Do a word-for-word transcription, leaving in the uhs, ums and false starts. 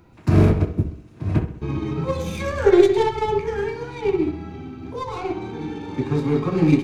Well, sure, it's down on Curry Lane. Why? Because we're going to need